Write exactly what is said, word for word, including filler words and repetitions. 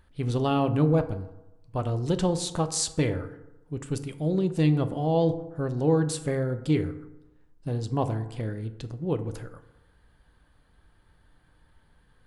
He was allowed no weapon but a little Scots spear, which was the only thing of all her lord's fair gear that his mother carried to the wood with her.